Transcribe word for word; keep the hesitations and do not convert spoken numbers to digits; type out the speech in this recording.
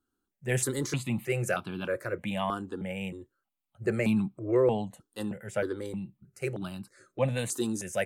there's some interesting things out there that are kind of beyond the main the main world and or sorry the main tablelands. One of those things is like